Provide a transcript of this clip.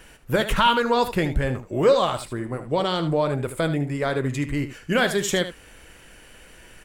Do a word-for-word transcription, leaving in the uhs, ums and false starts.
The Commonwealth Kingpin, Will Ospreay, went one-on-one in defending the I W G P United States Champion.